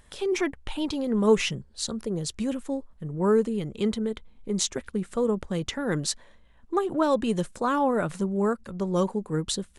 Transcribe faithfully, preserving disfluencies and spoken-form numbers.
kindred painting in motion, something as beautiful and worthy and intimate in strictly photoplay terms, might well be the flower of the work of the local groups of